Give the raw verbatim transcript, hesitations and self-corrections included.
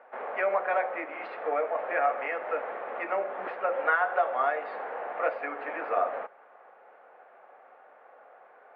É uma característica ou é uma ferramenta que não custa nada mais para ser utilizada.